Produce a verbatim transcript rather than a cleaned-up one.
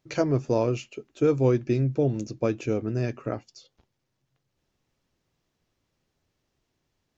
Camouflaged to avoid being bombed by German aircraft.